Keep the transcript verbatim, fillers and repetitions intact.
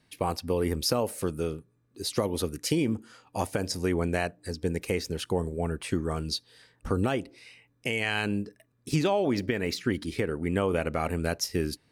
responsibility himself for the, the struggles of the team offensively when that has been the case and they're scoring one or two runs per night. And he's always been a streaky hitter. We know that about him. That's his